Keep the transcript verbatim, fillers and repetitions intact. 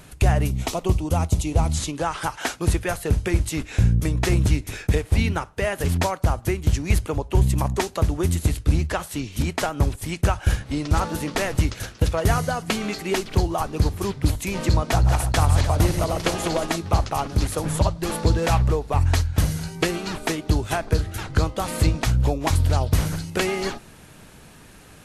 Querem pra torturar, te tirar, te xingar. Lucifer, a serpente, me entende? Refina, pesa, exporta, vende. Juiz, promotor, se matou, tá doente, se explica. Se irrita, não fica e nada os impede. Despraiada, vi, me criei, tô lá. Nego fruto, sim, de mandar cascar. Sai pareta, ladrão, sou ali, babá. Na missão só Deus poderá provar. Bem feito, rapper, canta assim, com astral preto.